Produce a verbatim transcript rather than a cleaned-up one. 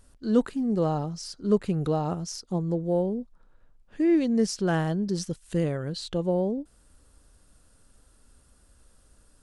Looking glass, looking glass on the wall, who in this land is the fairest of all?